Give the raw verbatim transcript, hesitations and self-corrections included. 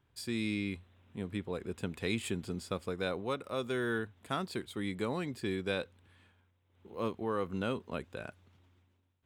see, you know, people like the Temptations and stuff like that. What other concerts were you going to that uh, were of note like that?